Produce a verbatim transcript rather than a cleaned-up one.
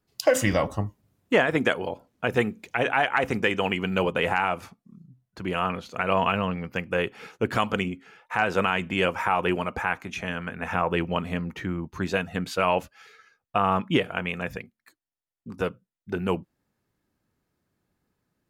Hopefully that'll come. Yeah, I think that will. I think I, I, I think they don't even know what they have. To be honest, I don't. I don't even think they. The company has an idea of how they want to package him and how they want him to present himself. Um, yeah, I mean, I think the the no